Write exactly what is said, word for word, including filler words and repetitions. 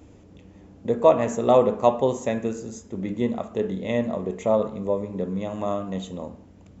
the court has allowed the couple's sentences to begin after the end of the trial involving the Myanmar national